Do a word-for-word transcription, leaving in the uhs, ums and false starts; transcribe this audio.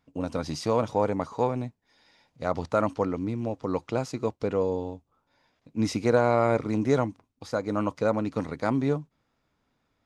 una transición, jugadores más jóvenes, eh, apostaron por los mismos, por los clásicos, pero ni siquiera rindieron, o sea que no nos quedamos ni con recambio